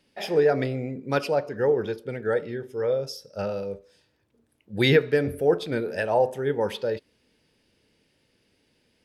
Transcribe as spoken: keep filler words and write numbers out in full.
Actually, I mean, much like the growers, it's been a great year for us. Uh, we have been fortunate at all three of our stations.